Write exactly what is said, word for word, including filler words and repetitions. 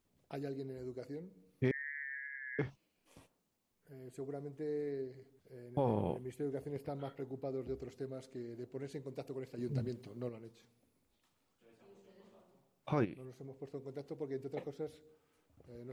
¿Hay alguien en educación? Sí. Eh, seguramente en oh. el Ministerio de Educación están más preocupados de otros temas que de ponerse en contacto con este ayuntamiento. No lo han hecho. Ay. No nos hemos puesto en contacto porque, entre otras cosas, eh, no